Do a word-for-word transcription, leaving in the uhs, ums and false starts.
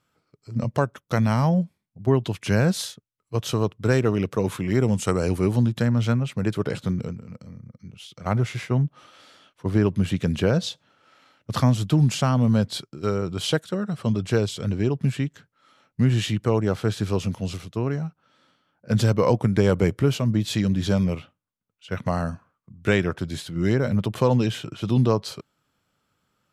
een apart kanaal, World of Jazz, wat ze wat breder willen profileren, want ze hebben heel veel van die themazenders, maar dit wordt echt een, een, een, een radiostation voor wereldmuziek en jazz. Dat gaan ze doen samen met uh, de sector van de jazz en de wereldmuziek, muzici, podia, festivals en conservatoria. En ze hebben ook een D A B plus ambitie om die zender, zeg maar, breder te distribueren. En het opvallende is, ze doen dat